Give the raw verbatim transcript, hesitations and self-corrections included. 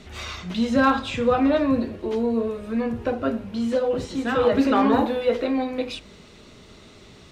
bizarre, tu vois, mais même au, au, venant de ta pote bizarre aussi, tu vois, il y a tellement de, il y a tellement de mecs.